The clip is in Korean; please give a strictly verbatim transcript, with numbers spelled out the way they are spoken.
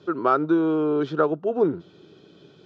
만드시라고 뽑은